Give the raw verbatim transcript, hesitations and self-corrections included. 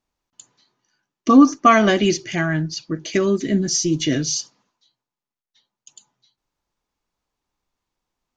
Both Barletti's parents were killed in the sieges.